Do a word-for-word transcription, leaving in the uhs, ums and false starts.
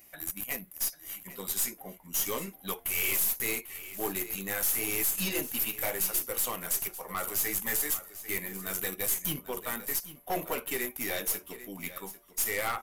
vigentes. Entonces, en conclusión, lo que este boletín hace es identificar esas personas que por más de seis meses tienen unas deudas importantes con cualquier entidad del sector público, sea